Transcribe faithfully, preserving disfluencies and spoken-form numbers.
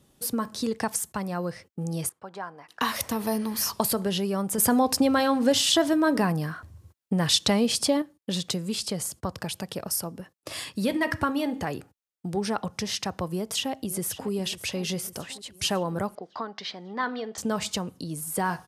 ma kilka wspaniałych niespodzianek. Ach, ta Wenus. Osoby żyjące samotnie mają wyższe wymagania. Na szczęście rzeczywiście spotkasz takie osoby. Jednak pamiętaj, burza oczyszcza powietrze i zyskujesz przejrzystość. Przełom roku kończy się namiętnością i za